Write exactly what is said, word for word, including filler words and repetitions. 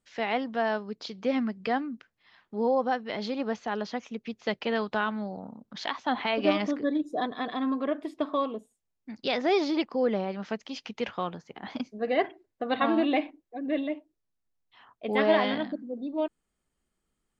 في علبة وتشديها من الجنب، وهو بقى بيبقى جيلي بس على شكل بيتزا كده، وطعمه مش احسن حاجة كده ما يعني سك... تهزريش، انا انا انا ما جربتش ده خالص. يعني زي الجيلي كولا يعني، ما فاتكيش كتير خالص يعني. بجد؟ طب الحمد اه. لله الحمد لله. انت عارفه اللي انا و كنت بجيبه